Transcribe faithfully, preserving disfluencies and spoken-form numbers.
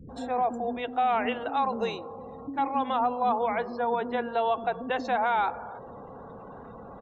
أشرف بقاع الأرض كرمها الله عز وجل وقدسها.